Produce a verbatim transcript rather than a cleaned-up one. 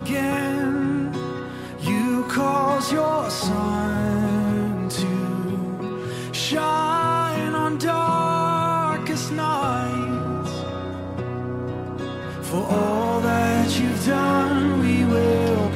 Again, you cause your sun to shine on darkest nights. For all that you've done, we will